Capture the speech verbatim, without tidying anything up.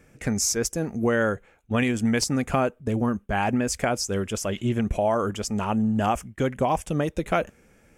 consistent where when he was missing the cut, they weren't bad miscuts. They were just like even par or just not enough good golf to make the cut.